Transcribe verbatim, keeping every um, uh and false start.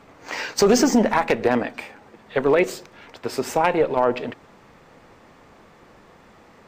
So this isn't academic. It relates to the society at large and